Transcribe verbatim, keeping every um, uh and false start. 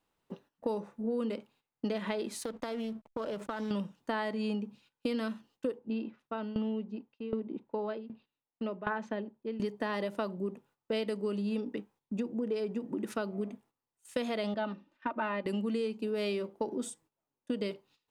ko hunde nde hay so tawi ko e fannu taarindi hina toɗɗi fannuuji kewɗi ko wayi no baasal ƴellitaare faggudu ɓeydagol yimɓe juɓɓuɗi e juɓɓuɗi faggudu fehere ngam haɓaade nguleeki weeyo ko ustude